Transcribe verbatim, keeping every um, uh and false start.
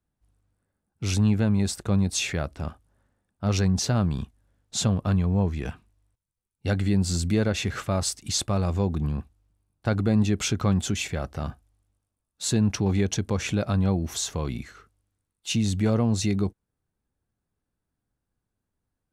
Żniwem jest koniec świata, a żeńcami są aniołowie. Jak więc zbiera się chwast i spala w ogniu, tak będzie przy końcu świata. Syn Człowieczy pośle aniołów swoich. Ci zbiorą z jego